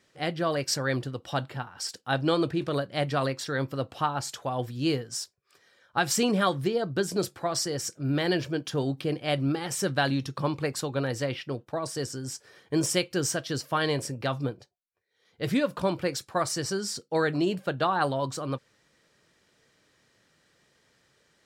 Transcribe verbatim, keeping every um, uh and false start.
Agile X R M to the podcast. I've known the people at Agile X R M for the past twelve years. I've seen how their business process management tool can add massive value to complex organizational processes in sectors such as finance and government. If you have complex processes or a need for dialogues on the